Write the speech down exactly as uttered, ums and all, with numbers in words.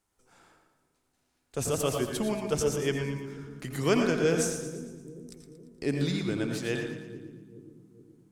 Dass das, was wir tun, dass das eben gegründet ist in Liebe, nämlich in der